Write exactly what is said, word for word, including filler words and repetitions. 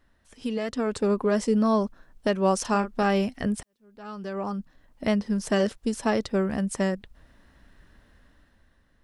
He led her to a grassy knoll that was hard by, and set her down thereon, and himself beside her, and said,